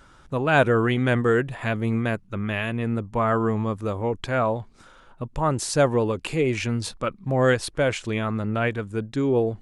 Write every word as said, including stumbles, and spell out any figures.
The latter remembered having met the man in the barroom of the hotel upon several occasions, but more especially on the night of the duel.